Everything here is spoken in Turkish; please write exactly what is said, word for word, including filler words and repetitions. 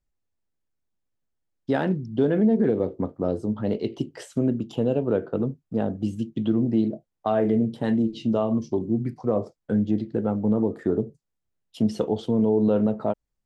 Yani dönemine göre bakmak lazım. Hani etik kısmını bir kenara bırakalım. Yani bizlik bir durum değil. Ailenin kendi içinde almış olduğu bir kural. Öncelikle ben buna bakıyorum. Kimse Osmanoğullarına karşı